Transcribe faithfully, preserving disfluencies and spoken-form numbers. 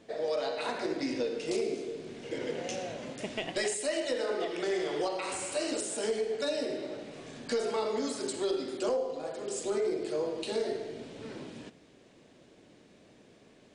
Water, I can be her king. They say that I'm the man. Well, I say the same thing. Because my music's really dope, like I'm slinging cocaine.